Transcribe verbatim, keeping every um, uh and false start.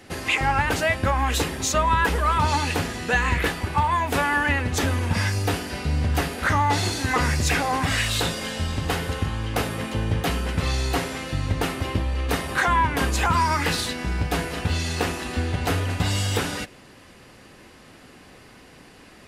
Here as it goes, so I roll back over into comatose. Comatose.